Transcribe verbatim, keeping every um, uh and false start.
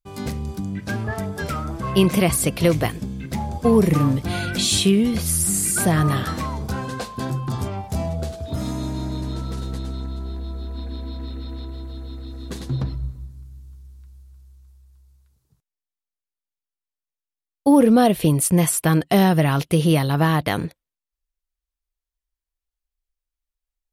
Intresseklubben. Ormtjusarna. Ormar finns nästan överallt i hela världen.